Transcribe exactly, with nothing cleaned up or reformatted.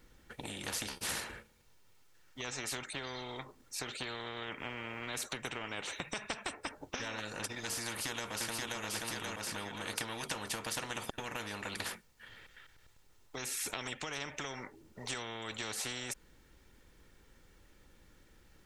y así. Y así surgió, surgió un speedrunner. Claro, así, así surgió la pasión, surgió la pasión, la pasión. Me, es que me gusta mucho pasarme los juegos rápido en realidad. Pues a mí, por ejemplo, yo, yo sí